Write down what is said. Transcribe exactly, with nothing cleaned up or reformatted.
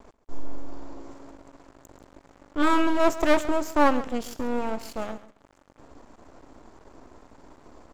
Ну, у меня страшный сон приснился.